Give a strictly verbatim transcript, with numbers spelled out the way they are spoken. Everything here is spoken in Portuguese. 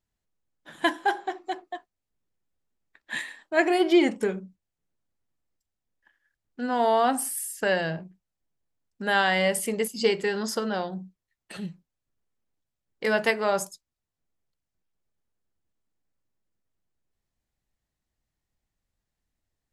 Não acredito. Nossa. Não, é assim desse jeito, eu não sou, não. Eu até gosto.